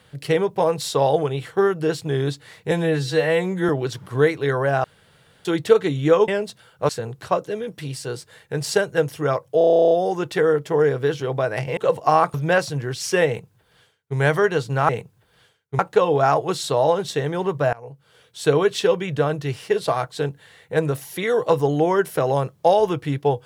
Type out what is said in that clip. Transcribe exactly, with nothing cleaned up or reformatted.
came upon Saul when he heard this news, and his anger was greatly aroused. So he took a yoke of oxen, cut them in pieces, and sent them throughout all the territory of Israel by the hand of ox messengers, saying, Whomever does not, not go out with Saul and Samuel to battle, so it shall be done to his oxen. And the fear of the Lord fell on all the people,